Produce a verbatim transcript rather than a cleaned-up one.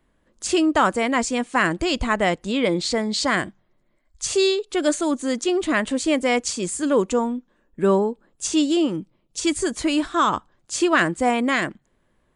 倾倒在那些反对他的敌人身上。七这个数字经常出现在启示录中，如七印、七次吹号、七晚灾难。